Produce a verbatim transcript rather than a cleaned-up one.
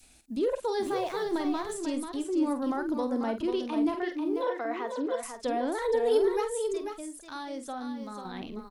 Beautiful as I am, my modesty is even more remarkable than my beauty, and never, never has Mister Lannerly rested his eyes on mine.